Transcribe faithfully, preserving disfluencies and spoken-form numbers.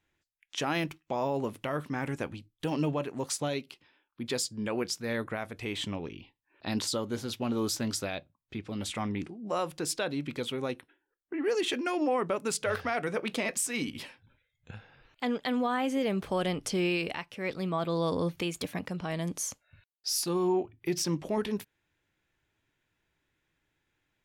giant ball of dark matter that we don't know what it looks like. We just know it's there gravitationally. And so this is one of those things that people in astronomy love to study because we're like, we really should know more about this dark matter that we can't see. And and why is it important to accurately model all of these different components? So it's important